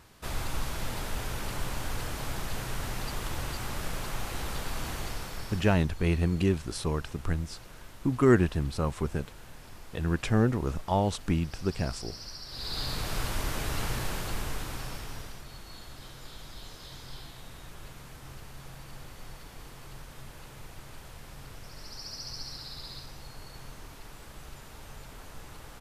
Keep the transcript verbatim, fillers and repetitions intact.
The giant bade him give the sword to the prince, who girded himself with it, and returned with all speed to the castle.